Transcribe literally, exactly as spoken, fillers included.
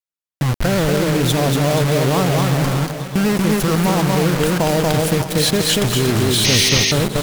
Is on all the line, leaving thermometer fall to fifty-six degrees.